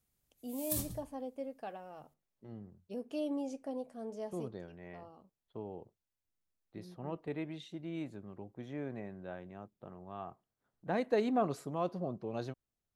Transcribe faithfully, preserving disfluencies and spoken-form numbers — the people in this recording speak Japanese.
イメージ化されてるからうん。余計身近に感じやすそうだいっていうよね。か、そう。で、そのうん、テレビシリーズのろくじゅうねんだいにあったのが、大体今のスマートフォンと同じ